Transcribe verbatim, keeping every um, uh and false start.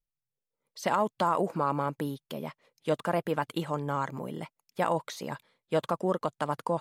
Se auttaa uhmaamaan piikkejä, jotka repivät ihon naarmuille, ja oksia, jotka kurkottavat kohti